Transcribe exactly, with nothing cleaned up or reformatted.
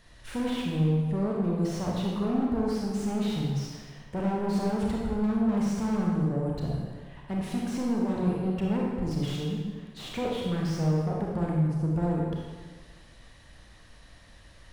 Freshmen filled me with such agreeable sensations that I resolved to prolong my stay on the water, and fixing the rudder in a direct position, stretched myself at the bottom of the boat.